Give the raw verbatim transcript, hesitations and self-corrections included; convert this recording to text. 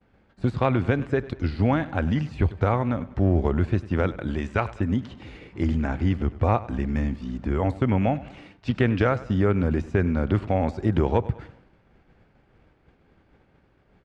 Ce sera le vingt-sept juin à L'Isle-sur-Tarn pour le festival Les Arts Scéniques et il n'arrive pas les mains vides. En ce moment, Chikenja sillonne les scènes de France et d'Europe